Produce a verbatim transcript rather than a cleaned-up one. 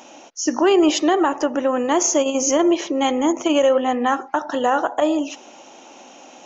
Seg wayen yecna Meɛtub Lwennas, a yizem ifennanen tagrawla-nneɣ aql-aɣ, ay lfennan.